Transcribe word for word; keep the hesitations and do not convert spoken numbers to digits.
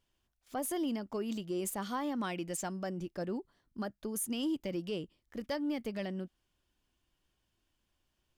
ಫಸಲಿನ ಕೊಯ್ಲಿಗೆ ಸಹಾಯ ಮಾಡಿದ ಸಂಬಂಧಿಕರು ಮತ್ತು ಸ್ನೇಹಿತರಿಗೆ ಕೃತಜ್ಞತೆಗಳನ್ನು